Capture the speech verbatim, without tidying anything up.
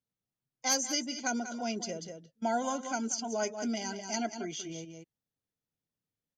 As they become acquainted, Marlowe comes to like the man and appreciate